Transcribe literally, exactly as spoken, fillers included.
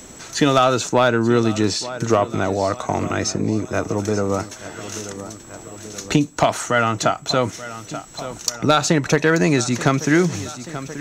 It's going to allow this fly to really just drop in that water column nice and neat. That little bit of a pink puff right on top. So last thing to protect everything is you come through